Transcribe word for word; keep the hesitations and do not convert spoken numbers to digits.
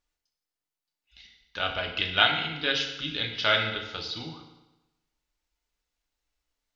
Dabei gelang ihm der spielentscheidende Versuch.